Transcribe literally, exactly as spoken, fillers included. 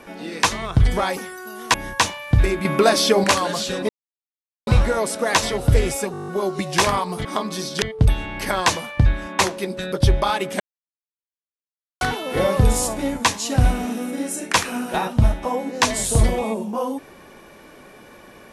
Yeah. Right? Baby, bless your mama. Any girl scratch your face, it will be drama. I'm just calmer, broken, but your body kind of. Girl, you're spiritual, physical, got my own soul.